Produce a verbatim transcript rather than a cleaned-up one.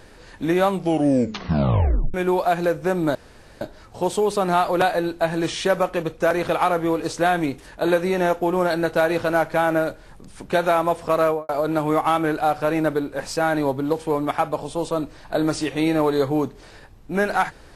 لينظروا يحملوا أهل الذمة، خصوصا هؤلاء أهل الشبق بالتاريخ العربي والإسلامي الذين يقولون أن تاريخنا كان كذا مفخرة وأنه يعامل الآخرين بالإحسان وباللطف والمحبة، خصوصا المسيحيين واليهود. من أحكام